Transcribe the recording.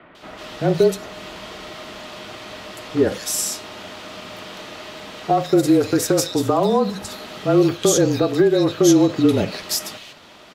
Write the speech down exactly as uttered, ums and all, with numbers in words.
Enter. Yes. After the successful download, I will show and upgrade, I will show you what to do next.